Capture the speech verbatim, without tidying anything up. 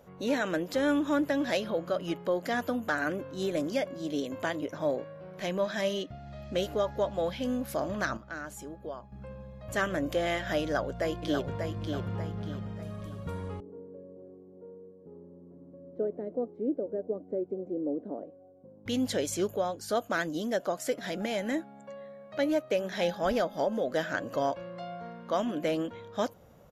以下文章刊登喺《號角月報》加東版二零一二年八月號，題目係美國國務卿訪南亞小國。撰文嘅係劉帝傑。劉帝傑。劉帝傑。在大國主導嘅國際政治舞台，邊陲小國所扮演嘅角色係咩呢？不一定係可有可無嘅閒角，講唔定可